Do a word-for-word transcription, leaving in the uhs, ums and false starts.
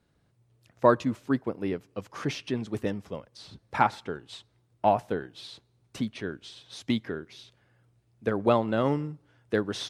far too frequently of, of Christians with influence, pastors, authors, teachers, speakers. They're well known, they're res-